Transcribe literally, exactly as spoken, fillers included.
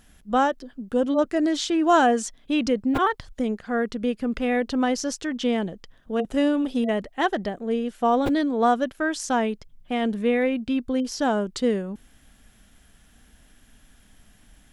But, good-looking as she was, he did not think her to be compared to my sister Janet, with whom he had evidently fallen in love at first sight, and very deeply so, too.